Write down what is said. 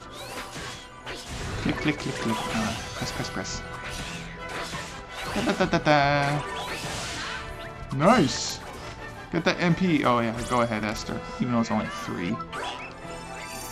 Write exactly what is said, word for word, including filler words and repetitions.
Click, click, click, click. Uh, press, press, press. Da, da, da, da, da. Nice! Get that M P. Oh yeah, go ahead, Esther. Even though it's only three.